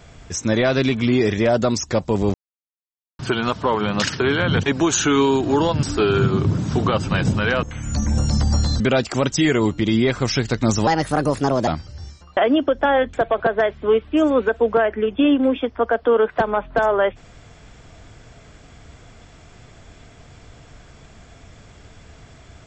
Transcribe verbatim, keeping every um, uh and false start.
Снаряды легли рядом с ка пэ вэ. Целенаправленно стреляли. Наибольший урон – фугасный снаряд. Собирать квартиры у переехавших так называемых врагов народа. Они пытаются показать свою силу, запугать людей, имущество которых там осталось.